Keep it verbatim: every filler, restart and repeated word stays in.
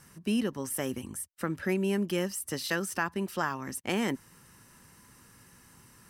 Beatable savings, from premium gifts to show-stopping flowers and